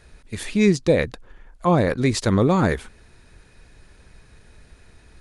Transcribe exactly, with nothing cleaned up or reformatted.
If he is dead, I at least am alive.